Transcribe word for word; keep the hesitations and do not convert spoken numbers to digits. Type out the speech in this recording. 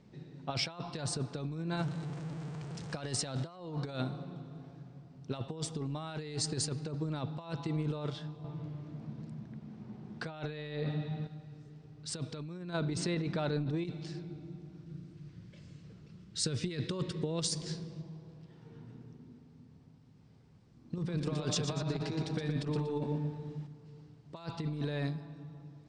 a șaptea săptămână care se adaugă la postul mare este săptămâna patimilor, care săptămână Biserica a rânduit să fie tot post, nu pentru altceva decât pentru patimile